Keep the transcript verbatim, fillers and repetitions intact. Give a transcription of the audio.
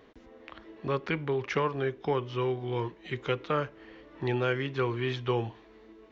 да ты был черный кот за углом и кота ненавидел весь дом